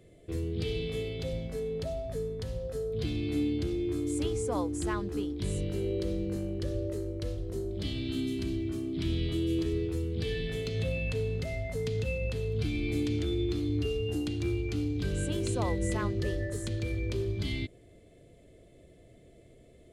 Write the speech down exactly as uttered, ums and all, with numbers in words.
Sea salt sound beats. Sea salt sound beats.